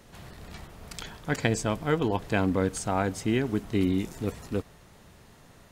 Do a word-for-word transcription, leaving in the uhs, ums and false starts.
Okay, so I've overlocked down both sides here with the, the, the